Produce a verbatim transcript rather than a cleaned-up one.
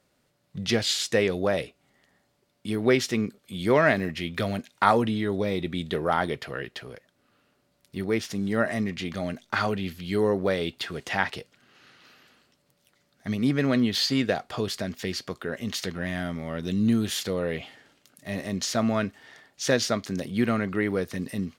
just stay away. You're wasting your energy going out of your way to be derogatory to it. You're wasting your energy going out of your way to attack it. I mean, even when you see that post on Facebook or Instagram or the news story, and, and someone says something that you don't agree with, and, and